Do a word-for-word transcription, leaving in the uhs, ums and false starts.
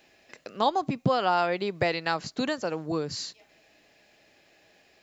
normal people are already bad enough students are the worst